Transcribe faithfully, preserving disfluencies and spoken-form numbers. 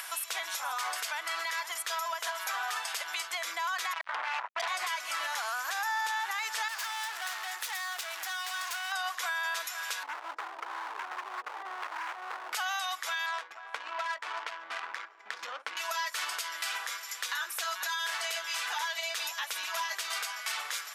lose control. Running out, just go with the flow. If you didn't know, now, well, now you know. Night drive all London town, they know I hold ground. Hold ground. See what I do? Don't see what I do. I'm so gone, they be calling me. I see what I do.